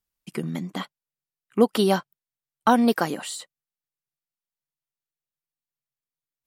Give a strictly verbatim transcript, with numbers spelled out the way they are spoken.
kaksikymmentä. Lukija Annika Jos.